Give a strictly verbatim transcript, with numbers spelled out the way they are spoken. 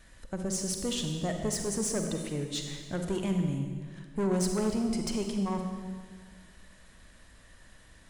of a suspicion that this was a subterfuge of the enemy, who was waiting to take him off